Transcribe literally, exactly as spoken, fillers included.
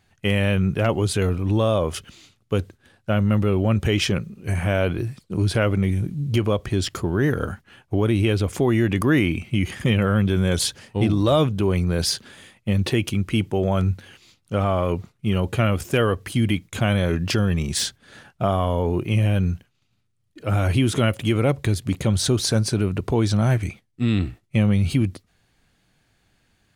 and that was their love. But I remember one patient had was having to give up his career. What he, he has a four-year degree he earned in this. Oh. He loved doing this and taking people on, uh, you know, kind of therapeutic kind of journeys. Uh, and uh, he was going to have to give it up because he becomes so sensitive to poison ivy. Mm. I mean, he would